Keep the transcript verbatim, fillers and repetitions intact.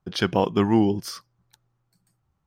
knowledge about the rules.